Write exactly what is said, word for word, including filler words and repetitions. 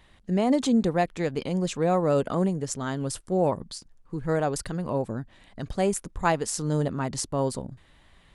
The managing director of the English railroad owning this line was Forbes, who heard I was coming over, and placed the private saloon at my disposal.